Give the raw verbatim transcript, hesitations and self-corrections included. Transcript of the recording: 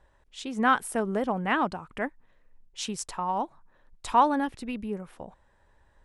She's not so little now, Doctor. She's tall, tall enough to be beautiful.